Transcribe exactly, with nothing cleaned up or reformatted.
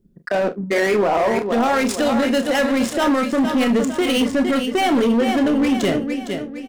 Uh, very well. Jahari still visits every summer from Kansas City since her family lives in the region.